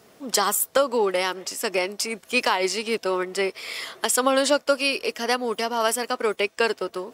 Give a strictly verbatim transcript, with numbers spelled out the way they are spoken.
जास्त गोड आहे, आमची सगळ्यांची इतकी काळजी घेतो, म्हणजे असं म्हणू शकतो की एखाद्या मोठ्या भावासारखा प्रोटेक्ट करतो तो.